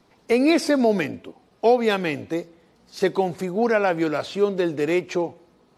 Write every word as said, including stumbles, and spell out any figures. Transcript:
En ese momento, obviamente, se configura la violación del derecho